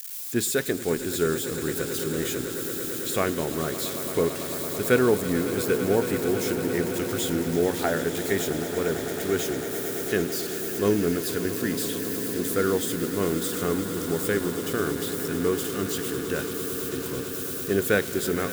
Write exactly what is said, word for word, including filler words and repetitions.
This second point deserves a brief explanation. Steinbaum writes, quote, "The federal view is that more people should be able to pursue more higher education, whatever the tuition. Hence, loan limits have increased, and federal student loans come with more favorable terms than most unsecured debt." End quote. In effect, this amount